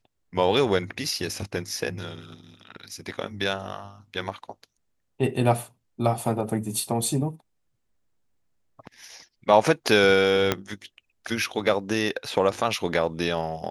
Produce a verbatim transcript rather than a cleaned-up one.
Bah, en vrai, One Piece, il y a certaines scènes, euh, c'était quand même bien, bien marquantes. Et, et la, f- la fin d'Attaque des Titans aussi, non? Bah, en fait, euh, vu que, vu que je regardais sur la fin, je regardais en,